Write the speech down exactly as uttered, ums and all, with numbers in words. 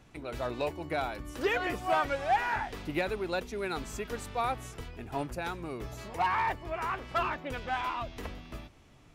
Our local guides. Give me some of that! Together we let you in on secret spots and hometown moves. That's what I'm talking about!